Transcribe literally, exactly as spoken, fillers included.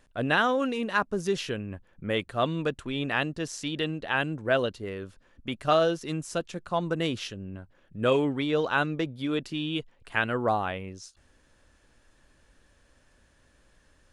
A noun in apposition may come between antecedent and relative, because in such a combination no real ambiguity can arise.